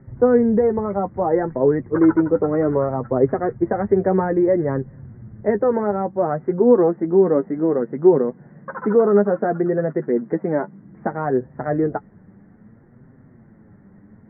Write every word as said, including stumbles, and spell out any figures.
So hindi mga kapwa, ayan, paulit-ulitin ko to ngayon mga kapwa. Isa, isa kasing kamalian yan. Eto mga kapwa, siguro, siguro, siguro, siguro, siguro nasasabi nila na tipid kasi nga, sakal, sakal yung tak